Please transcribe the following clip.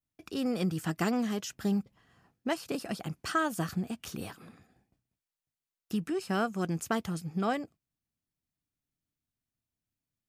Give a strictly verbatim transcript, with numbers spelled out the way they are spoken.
mit Ihnen in die Vergangenheit springt, möchte ich euch ein paar Sachen erklären. Die Bücher wurden zweitausendneun